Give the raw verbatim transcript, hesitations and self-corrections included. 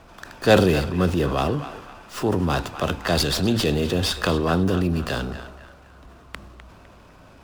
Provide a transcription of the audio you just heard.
Carrer medieval format per cases mitjaneres que el van delimitant.